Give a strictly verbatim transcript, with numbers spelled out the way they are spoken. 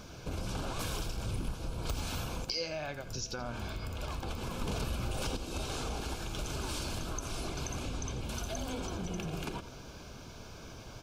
Yeah, I got this done.